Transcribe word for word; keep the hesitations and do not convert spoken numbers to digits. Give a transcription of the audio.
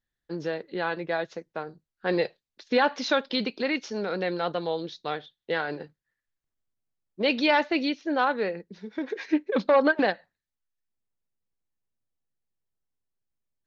Bence yani gerçekten. Hani siyah tişört giydikleri için mi önemli adam olmuşlar yani? Ne giyerse giysin abi. Bana ne?